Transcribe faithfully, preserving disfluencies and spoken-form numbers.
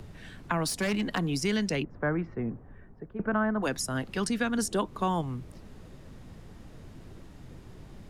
Our Australian and New Zealand dates very soon, so keep an eye on the website, guilty feminist dot com.